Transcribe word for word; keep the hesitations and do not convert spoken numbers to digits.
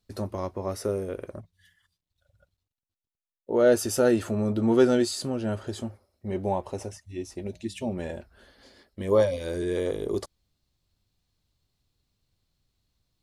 étant par rapport à ça. euh, Ouais, c'est ça, ils font de mauvais investissements, j'ai l'impression. Mais bon, après ça, c'est c'est une autre question. Mais, mais ouais, euh, autre-